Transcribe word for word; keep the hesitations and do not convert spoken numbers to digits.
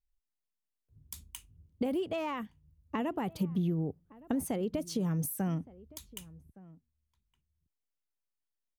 Ɗari ɗaya a raba ta biyu, amsar ita ce hamsin.